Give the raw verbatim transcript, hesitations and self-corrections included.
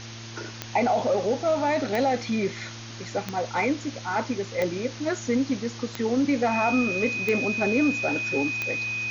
Ein auch europaweit relativ, ich sag mal, einzigartiges Erlebnis sind die Diskussionen, die wir haben mit dem Unternehmenssanktionsrecht.